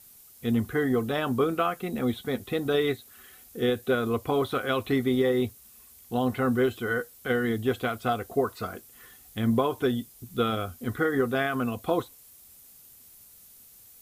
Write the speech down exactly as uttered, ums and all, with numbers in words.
in Imperial Dam boondocking, and we spent ten days at uh, La Posa L T V A long-term visitor area just outside of Quartzsite. And both the, the Imperial Dam and La Posa